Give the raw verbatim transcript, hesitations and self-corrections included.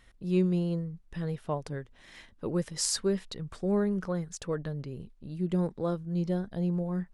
"You mean," Penny faltered, but with a swift, imploring glance toward Dundee, "you don't love Nita anymore?"